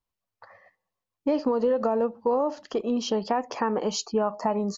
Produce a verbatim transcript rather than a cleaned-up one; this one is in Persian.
یک مدیر گالوپ گفت که این شرکت کم اشتیاق ترین